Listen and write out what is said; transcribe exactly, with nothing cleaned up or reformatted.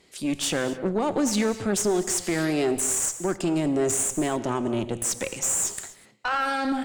future. What was your personal experience working in this male-dominated space? Um,